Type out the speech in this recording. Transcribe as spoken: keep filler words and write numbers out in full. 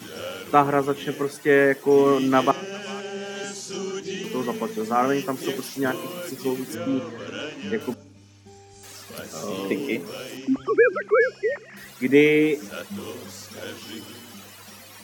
ta hra začne prostě jako navádět, to zaplatil. Zároveň tam jsou prostě nějaký psychologický jako tyky, kdy